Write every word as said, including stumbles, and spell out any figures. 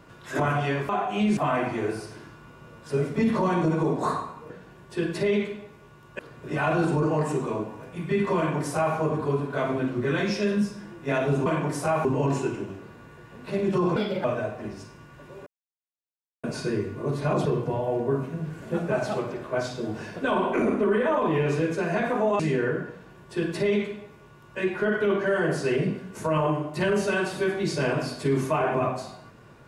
One year is five years. So if Bitcoin would go to take, the others would also go. If Bitcoin would suffer because of government regulations, the others would suffer would also do it. Can you talk about that, please? Let's see, how's the ball working? I think that's what the question. No, the reality is it's a heck of a lot easier to take a cryptocurrency from ten cents, fifty cents to five bucks.